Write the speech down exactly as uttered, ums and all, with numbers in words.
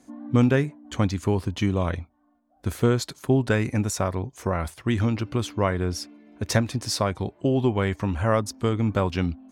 Monday, twenty-fourth of July, the first full day in the saddle for our three hundred plus riders attempting to cycle all the way from Heradsbergen, Belgium